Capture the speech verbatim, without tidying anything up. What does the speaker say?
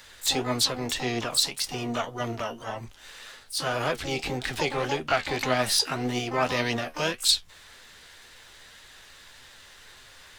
two one seven two dot sixteen dot one dot one. So hopefully you can configure a loopback address and the wide area networks.